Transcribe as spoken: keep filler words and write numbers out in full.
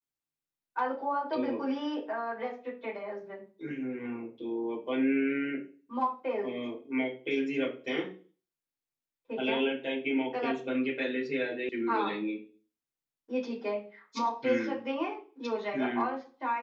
Alcohol तो तो बिल्कुल ही रेस्ट्रिक्टेड है उस दिन। हम्म, तो अपन मॉकटेल्स। मॉकटेल्स ही रखते हैं। ठीक अलग है। अलग टाइप की कलर। मॉकटेल्स बन के पहले से आ जाए, डिस्ट्रीब्यूट हो हाँ, जाएंगी। ये ठीक है। मॉकटेल्स रख हम्म। देंगे, ये हो जाएगा। हम्म। और चाय